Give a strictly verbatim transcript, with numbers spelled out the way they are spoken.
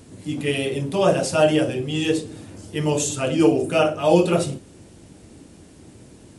y que en todas las áreas del MIDES hemos salido a buscar a otras instituciones